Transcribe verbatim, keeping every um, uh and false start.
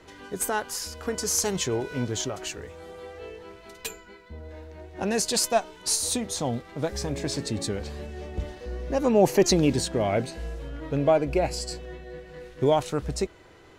It's that quintessential English luxury. And there's just that soupçon of eccentricity to it. Never more fittingly described than by the guest, who after a particular